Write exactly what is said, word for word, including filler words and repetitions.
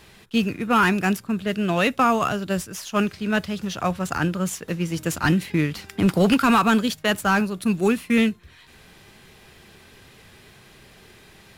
gegenüber einem ganz kompletten Neubau. Also das ist schon klimatechnisch auch was anderes, wie sich das anfühlt. Im Groben kann man aber einen Richtwert sagen, so zum Wohlfühlen